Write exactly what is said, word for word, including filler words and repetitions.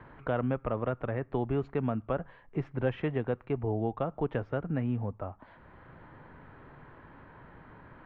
कर्म में प्रवृत्त रहे तो भी उसके मन पर इस दृश्य जगत के भोगों का कुछ असर नहीं होता।